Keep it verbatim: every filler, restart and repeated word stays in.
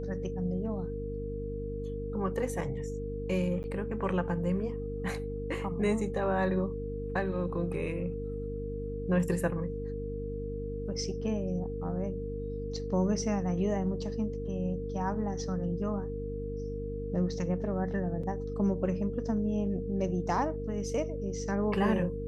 practicando yoga? Como tres años. Eh, creo que por la pandemia oh. necesitaba algo, algo con que no estresarme. Pues sí que, a ver, supongo que sea de ayuda. Hay mucha gente que, que habla sobre el yoga. Me gustaría probarlo, la verdad. Como por ejemplo también meditar, puede ser. Es algo claro. que